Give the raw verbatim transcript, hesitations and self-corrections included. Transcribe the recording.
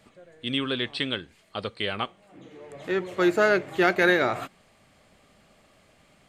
ഇനിയുള്ള ലക്ഷ്യങ്ങൾ അതൊക്കെയാണ്. പൈസ ക്യാ കരേഗാ?